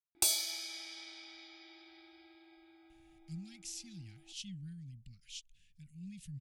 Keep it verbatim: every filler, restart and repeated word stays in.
Unlike Celia, she rarely blushed, and only from